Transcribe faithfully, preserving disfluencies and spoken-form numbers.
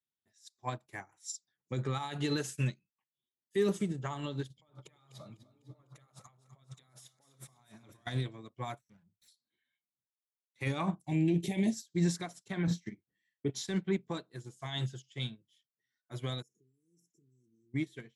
this podcast. We're glad you're listening. Feel free to download this podcast on Podcast, Apple Podcasts, Spotify, and a variety of other platforms. Here on New Chemist, we discuss chemistry, which simply put is the science of change, as well as research